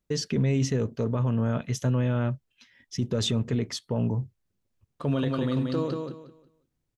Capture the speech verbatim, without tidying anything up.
Entonces, ¿qué me dice, doctor, bajo nueva, esta nueva situación que le expongo? Como le comento,